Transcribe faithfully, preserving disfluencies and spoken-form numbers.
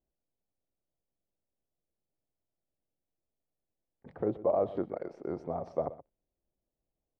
Chris Bosh is nice. It's not stop.